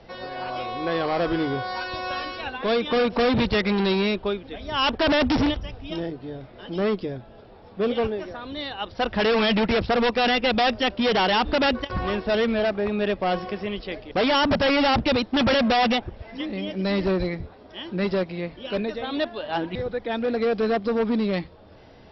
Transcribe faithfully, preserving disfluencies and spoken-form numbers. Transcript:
नहीं, हमारा भी नहीं है। कोई कोई कोई भी चेकिंग नहीं है। कोई भी आपका बैग किसी ने चेक किया? नहीं किया, नहीं किया, बिल्कुल नहीं किया। सामने अफसर खड़े हुए हैं, ड्यूटी अफसर, वो कह रहे हैं कि बैग चेक किए जा रहे हैं। आपका बैग चेक? नहीं सर, मेरा बैग मेरे पास किसी ने चेक किया। भैया आप बताइएगा, आपके इतने बड़े बैग हैं? नहीं चेक नहीं चेक किए, करने सामने कैमरे लगे होते थे, अब तो वो भी नहीं है।